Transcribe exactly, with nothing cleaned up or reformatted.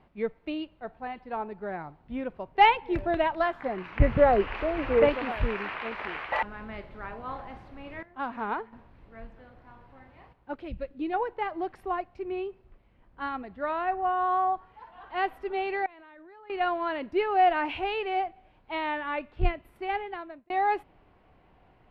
Your feet are planted on the ground. Beautiful. Thank you for that lesson. You're great. Thank you. Thank you, sweetie. Thank you. Um, I'm a drywall estimator. Uh-huh. In Roseville, California. Okay, but you know what that looks like to me? I'm a drywall estimator, and I really don't want to do it. I hate it, and I can't stand it. I'm embarrassed.